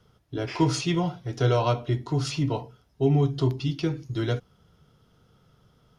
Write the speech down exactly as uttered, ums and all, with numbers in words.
La cofibre est alors appelée cofibre homotopique de la.